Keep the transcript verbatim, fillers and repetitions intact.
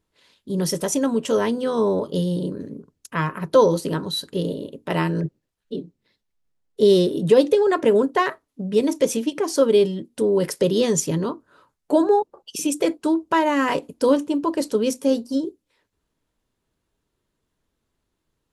y nos está haciendo mucho daño eh, a, a todos, digamos, eh, para... y, eh, yo ahí tengo una pregunta bien específica sobre el- tu experiencia, ¿no? ¿Cómo hiciste tú para todo el tiempo que estuviste allí?